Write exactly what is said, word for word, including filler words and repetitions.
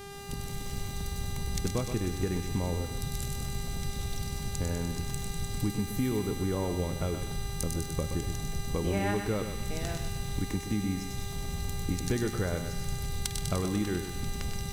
The bucket is getting smaller, and we can feel that we all want out of this bucket. But when yeah. we look up, yeah. we can see these these bigger crabs, our leaders,